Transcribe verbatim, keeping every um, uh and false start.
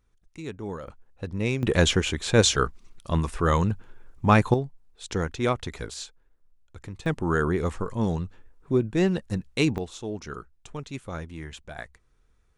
Theodora had named as her successor on the throne Michael Stratioticus, a contemporary of her own who had been an able soldier twenty-five years back.